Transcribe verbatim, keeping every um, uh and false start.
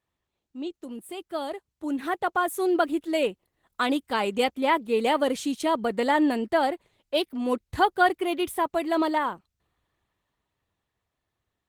मी तुमचे कर पुन्हा तपासून बघितले आणि कायद्यातल्या गेल्या वर्षीच्या बदलांनंतर एक मोठ्ठं कर क्रेडिट सापडलं मला.